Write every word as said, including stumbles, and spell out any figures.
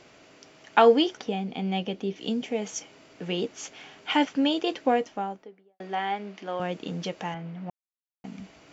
A weak yen and negative interest rates have made it worthwhile to be a landlord in Japan.